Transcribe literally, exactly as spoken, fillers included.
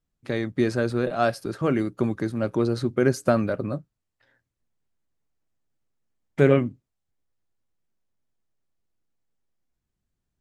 Que ahí empieza eso de, ah, esto es Hollywood, como que es una cosa súper estándar, ¿no? Pero